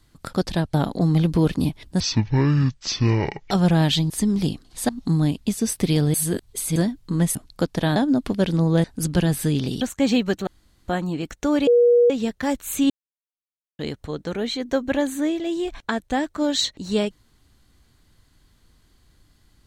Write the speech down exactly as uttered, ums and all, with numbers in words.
котра у Мельбурні, називається «Вражень землі». Сам ми і зустріли з Сіле Месо, котра давно повернула з Бразилії. Розкажіть, будь ласка, пані Вікторія, яка ціль подорожі до Бразилії, а також як